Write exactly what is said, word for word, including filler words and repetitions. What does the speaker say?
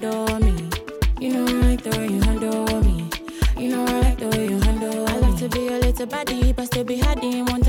handle me. You know I like the way you handle me. You know I like the way you handle me. I like to be a little baddie, but still be hiding. One